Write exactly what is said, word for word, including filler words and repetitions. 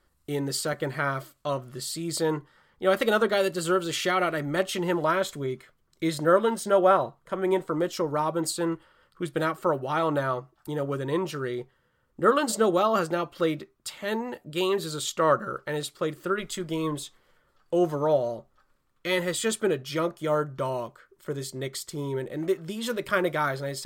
in the second half of the season. You know, I think another guy that deserves a shout out, I mentioned him last week, is Nerlens Noel, coming in for Mitchell Robinson, who's been out for a while now, you know, with an injury. Nerlens Noel has now played ten games as a starter and has played thirty-two games overall and has just been a junkyard dog for this Knicks team. And, and th- these are the kind of guys, and I